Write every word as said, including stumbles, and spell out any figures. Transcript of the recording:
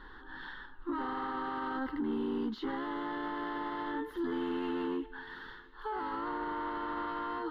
Rock me gently, oh,